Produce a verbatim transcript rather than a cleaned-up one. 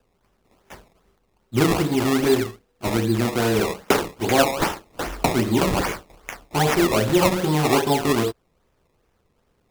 Même si vous jouez avec des intérieurs droite et gauche, pensez à directement retenter le